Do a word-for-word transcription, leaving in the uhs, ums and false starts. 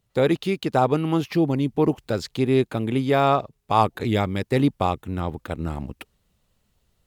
تٲریٖخی کتابن منٛز چھُ منی پورُک تذکرٕ کنگلیی پاک یا میتیلی پاک نٲوِٕ کرنہٕ آمُت۔